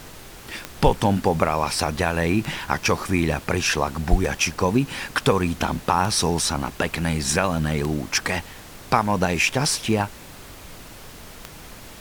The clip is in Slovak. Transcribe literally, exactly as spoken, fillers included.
Potom pobrala sa ďalej a čo chvíľa prišla k bujačikovi, ktorý tam pásol sa na peknej zelenej lúčke. Panodaj šťastia.